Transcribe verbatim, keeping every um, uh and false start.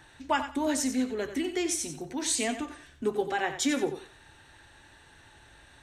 quatorze vírgula trinta e cinco por cento no comparativo